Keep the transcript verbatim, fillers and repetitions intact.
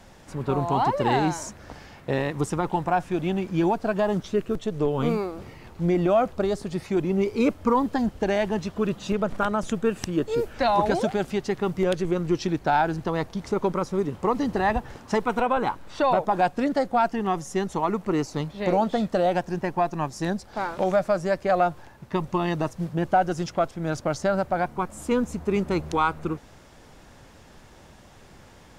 Esse motor um ponto três. É, você vai comprar a Fiorino e outra garantia que eu te dou, hein? Hum. O melhor preço de Fiorino e pronta entrega de Curitiba tá na Super Fiat. Então... Porque a Super Fiat é campeã de venda de utilitários, então é aqui que você vai comprar a Fiorino. Pronta entrega, sai para trabalhar. Show. Vai pagar trinta e quatro mil e novecentos, olha o preço, hein? Gente. Pronta entrega, trinta e quatro mil e novecentos. Tá. Ou vai fazer aquela campanha das metade das vinte e quatro primeiras parcelas, vai pagar quatrocentos e trinta e quatro